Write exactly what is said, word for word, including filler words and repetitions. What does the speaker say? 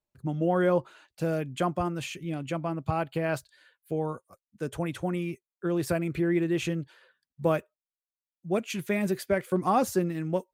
Memorial to jump on the, sh- you know, jump on the podcast for the twenty twenty early signing period edition. But what should fans expect from us, and, and what